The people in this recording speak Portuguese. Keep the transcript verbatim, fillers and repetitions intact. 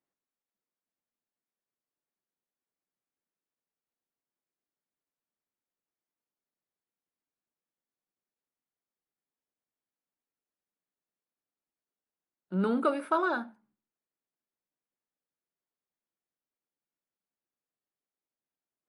Nunca ouvi falar.